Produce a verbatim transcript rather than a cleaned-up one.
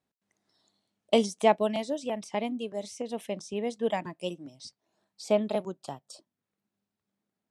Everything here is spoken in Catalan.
Els japonesos llançaren diverses ofensives durant aquell mes, sent rebutjats.